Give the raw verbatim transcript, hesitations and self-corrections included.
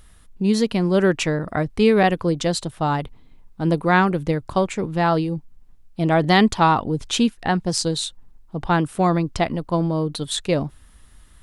Music and literature are theoretically justified on the ground of their cultural value and are then taught with chief emphasis upon forming technical modes of skill.